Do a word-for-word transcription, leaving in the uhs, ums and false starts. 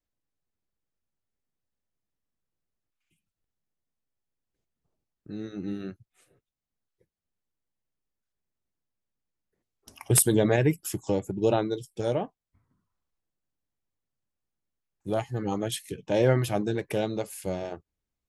امم قسم جمارك في الق- في الدور عندنا في القاهرة. لا احنا ما عندناش ك- تقريبا مش عندنا الكلام ده في